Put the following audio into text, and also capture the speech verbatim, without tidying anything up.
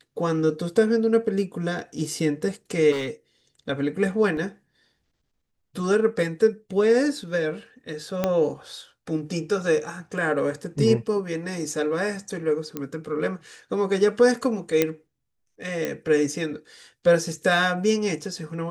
cuando tú estás viendo una película y sientes que la película es buena, tú de repente puedes ver esos puntitos de, ah, claro, este Ujú. tipo viene y salva esto y luego se mete en problemas. Como que ya puedes como que ir eh, prediciendo. Pero si está bien hecho, si es una